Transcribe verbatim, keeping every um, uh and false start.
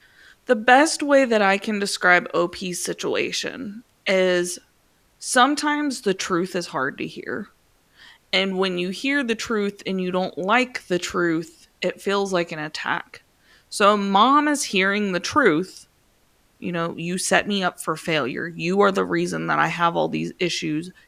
The best way that I can describe O P's situation is sometimes the truth is hard to hear. And when you hear the truth and you don't like the truth, it feels like an attack. So mom is hearing the truth. You know, you set me up for failure. You are the reason that I have all these issues.